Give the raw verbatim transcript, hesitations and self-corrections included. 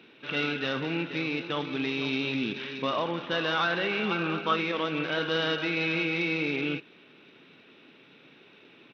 كيدهم في تضليل وأرسل عليهم طيرا أبابيل